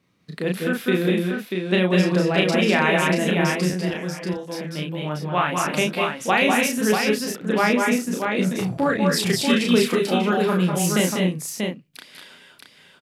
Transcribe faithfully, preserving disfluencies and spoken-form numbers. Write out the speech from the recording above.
good for food, that it was a delight to the eyes, and that it was able to make one wise. Okay, why is this? Why is this? Why is this important strategically for overcoming sin?